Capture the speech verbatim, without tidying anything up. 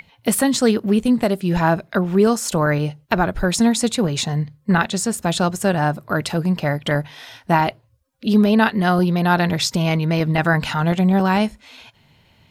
Essentially, we think that if you have a real story about a person or situation, not just a special episode of or a token character that you may not know, you may not understand, you may have never encountered in your life,